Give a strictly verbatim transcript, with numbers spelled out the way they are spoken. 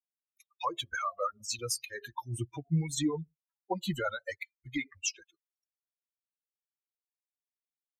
Heute beherbergen sie das Käthe-Kruse-Puppenmuseum und die Werner-Egk-Begegnungsstätte.